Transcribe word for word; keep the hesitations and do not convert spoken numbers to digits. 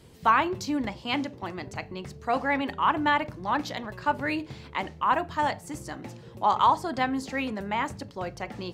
Fine-tune the hand deployment techniques, programming automatic launch and recovery and autopilot systems, while also demonstrating the mass deploy technique